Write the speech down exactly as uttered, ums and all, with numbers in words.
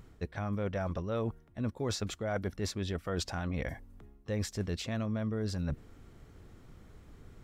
the combo down below, and of course subscribe if this was your first time here. Thanks to the channel members and the